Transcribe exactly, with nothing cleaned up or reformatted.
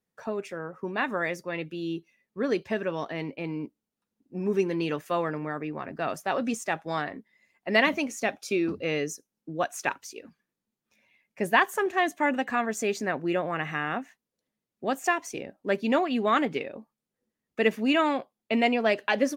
coach or whomever is going to be really pivotal in, in moving the needle forward and wherever you want to go. So that would be step one. And then I think step two is what stops you? Because that's sometimes part of the conversation that we don't want to have. What stops you? Like, you know what you want to do, but if we don't, and then you're like, this